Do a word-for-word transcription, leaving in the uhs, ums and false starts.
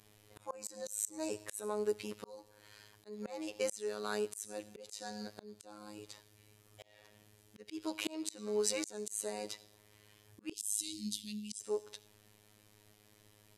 poisonous snakes among the people, and many Israelites were bitten and died. The people came to Moses and said, "We sinned when we spoke